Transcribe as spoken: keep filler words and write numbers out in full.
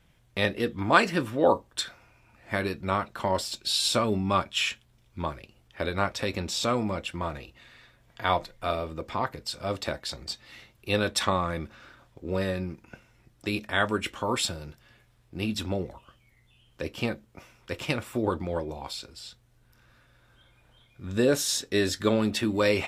And it might have worked had it not cost so much money, had it not taken so much money out of the pockets of Texans in a time when the average person needs more. They can't, they can't afford more losses. This is going to weigh